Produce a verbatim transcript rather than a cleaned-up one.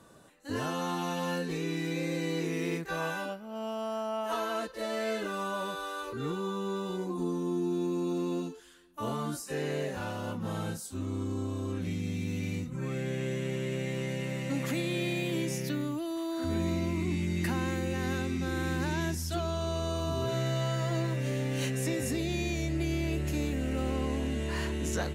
lalika atelo lungu onse amasulidwe Kristu kalamaso sizindikilo za